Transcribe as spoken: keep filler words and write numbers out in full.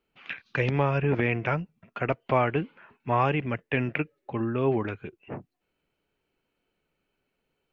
கைம்மாறு வேண்டாங் கடப்பாடு மாறிமட் டென்று கொல்லோ உலகு?